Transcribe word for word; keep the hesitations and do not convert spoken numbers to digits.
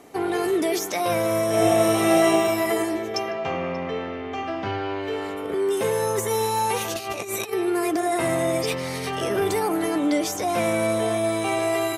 Don't understand. Music is in my blood. You don't understand.